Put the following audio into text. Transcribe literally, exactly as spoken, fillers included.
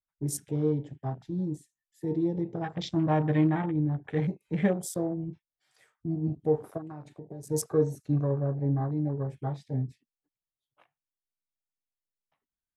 O skate, o patins, seria ali pela questão da adrenalina, porque eu sou um um pouco fanático por essas coisas que envolvem adrenalina, eu gosto bastante.